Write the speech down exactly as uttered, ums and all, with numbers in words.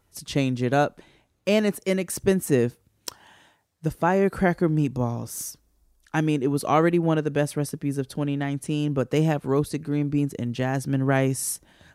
to change it up, and it's inexpensive. The firecracker meatballs. I mean, it was already one of the best recipes of twenty nineteen, but they have roasted green beans and jasmine rice.